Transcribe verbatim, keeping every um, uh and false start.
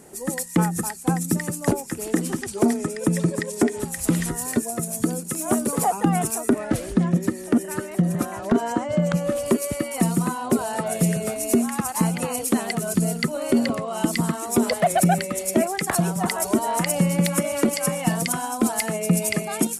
Papacandelo, qué lindo es. Agua del cielo, agua es. Agua es, amagua es. Aquí están los del pueblo, amagua es. Amagua es, amagua es.